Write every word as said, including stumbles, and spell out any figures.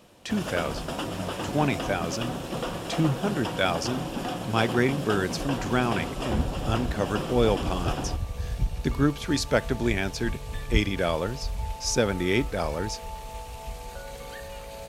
two thousand, twenty thousand, two hundred thousand migrating birds from drowning in uncovered oil ponds. The groups respectively answered eighty dollars, seventy-eight dollars,